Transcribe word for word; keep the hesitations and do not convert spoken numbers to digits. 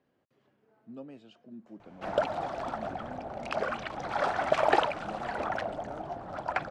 Només es computen els